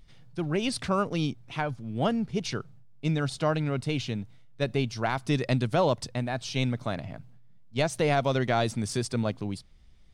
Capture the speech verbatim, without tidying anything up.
The Rays currently have one pitcher in their starting rotation that they drafted and developed, and that's Shane McClanahan. Yes, they have other guys in the system like Luis